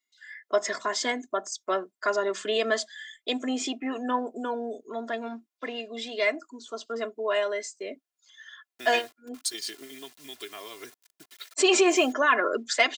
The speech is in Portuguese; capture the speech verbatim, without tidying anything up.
pode ser relaxante, pode, pode causar euforia, mas em princípio não, não, não tem um perigo gigante, como se fosse, por exemplo, o L S D. Hum, uh, sim, sim, não, não tem nada a ver. Sim, sim, sim, claro, percebes?